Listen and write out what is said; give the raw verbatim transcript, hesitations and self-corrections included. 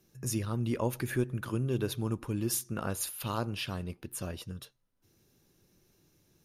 Sie haben die aufgeführten Gründe des Monopolisten als fadenscheinig bezeichnet.